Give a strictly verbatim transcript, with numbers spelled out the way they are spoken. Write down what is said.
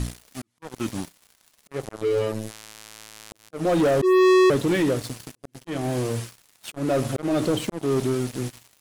encore dedans. Euh, pour moi, il y a pas étonné, il y a, c'est compliqué. Hein, si on a vraiment l'intention de, de, de